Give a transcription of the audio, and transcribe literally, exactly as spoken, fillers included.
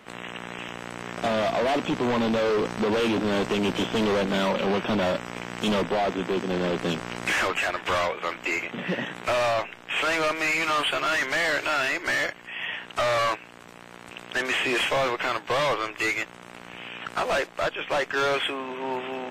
Uh, a lot of people want to know the ladies and everything, if you're single right now, and what kind of, you know, bras you're digging and everything. What kind of bras I'm digging? uh, single, I mean, you know what I'm saying, I ain't married, no, I ain't married. Uh, let me see, as far as what kind of bras I'm digging, I like, I just like girls who, who, who